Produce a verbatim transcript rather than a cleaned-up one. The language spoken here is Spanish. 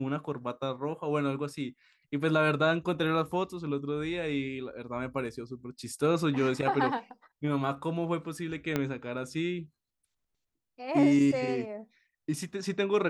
una corbata roja, bueno, algo así. Y pues la verdad encontré las fotos el otro día y la verdad me pareció súper chistoso. Yo decía, pero mi mamá, ¿cómo fue posible que me sacara así? ¿En Y, serio? y sí, te- sí tengo